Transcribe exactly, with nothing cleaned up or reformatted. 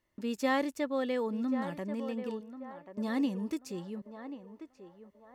വിചാരിച്ച പോലെ ഒന്നും നടന്നില്ലെങ്കിൽ ഞാൻ എന്തു ചെയ്യും?